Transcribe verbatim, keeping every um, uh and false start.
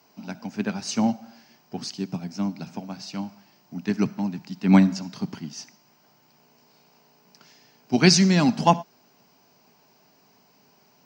de la Confédération pour ce qui est, par exemple, de la formation ou le développement des petites et moyennes entreprises. Pour résumer en trois